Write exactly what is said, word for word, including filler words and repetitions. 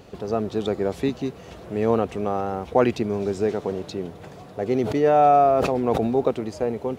Tazama mchezo wa kirafiki, nimeona tuna quality imeongezeka kwenye timu. Lakini pia kama mnakumbuka tulisaini contract